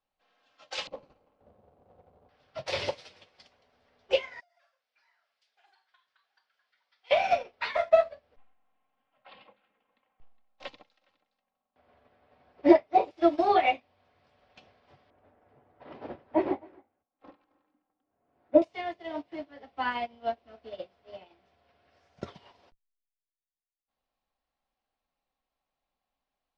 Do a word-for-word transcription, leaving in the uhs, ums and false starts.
Let's do more. This time we're going to prove that the fire and work okay. It's the end.